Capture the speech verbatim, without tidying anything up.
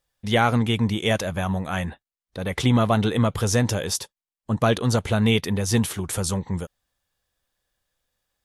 Jahren gegen die Erderwärmung ein, da der Klimawandel immer präsenter ist und bald unser Planet in der Sintflut versunken wird.